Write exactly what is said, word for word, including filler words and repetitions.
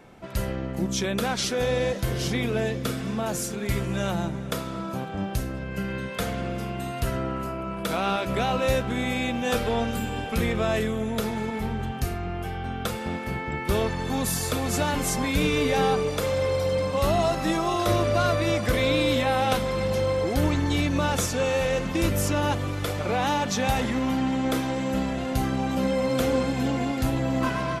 Kuće naše žile maslina, ka galebi nebom plivaju, dok u suzan smija od ljubavi grija, u njima se dica rađaju.